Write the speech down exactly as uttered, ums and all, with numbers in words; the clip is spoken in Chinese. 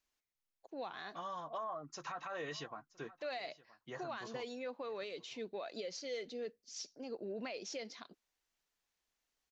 酷玩。哦哦，这他他也喜欢，对，对，也酷玩的很不错。音乐会我也去过，也是就是那个舞美现场。